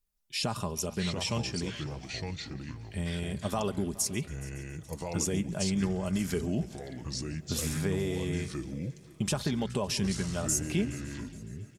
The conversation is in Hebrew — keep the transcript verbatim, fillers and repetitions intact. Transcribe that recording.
שחר, זה הבן הראשון שלי, עבר לגור אצלי, אז היינו אני והוא, והמשכתי ללמוד תואר שני במנהל עסקים,